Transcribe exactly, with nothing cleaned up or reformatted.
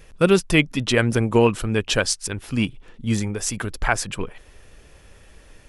Let us take the gems and gold from their chests and flee, using the secret passageway.